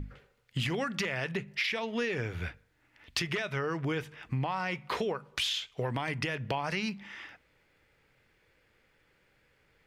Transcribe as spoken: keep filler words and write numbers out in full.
Your dead shall live, together with my corpse or my dead body.